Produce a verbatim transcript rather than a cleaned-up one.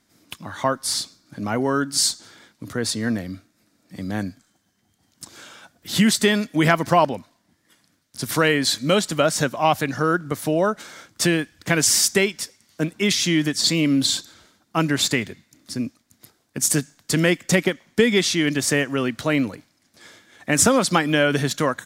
our hearts and my words. We pray this in your name. Amen. Houston, we have a problem. It's a phrase most of us have often heard before to kind of state an issue that seems understated. It's, an, it's to, to make take a big issue and to say it really plainly. And some of us might know the historic